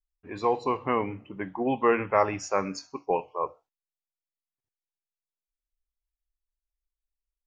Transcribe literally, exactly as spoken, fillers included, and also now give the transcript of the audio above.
It is also home to the Goulburn Valley Suns football club.